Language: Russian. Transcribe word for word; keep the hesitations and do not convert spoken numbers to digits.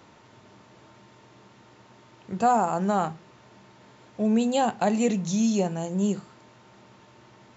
да она у меня аллергия на них